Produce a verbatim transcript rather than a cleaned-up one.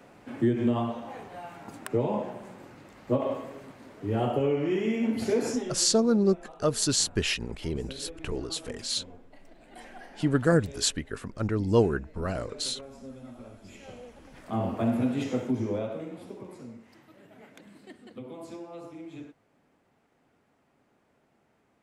Jedna. Jo? No. Já to vím přesně. A sullen look of suspicion came into Spatola's face. He regarded the speaker from under lowered brows. Ano, paní Františka Kuřilová, já to vím sto procent. Dokonce u nás vím, že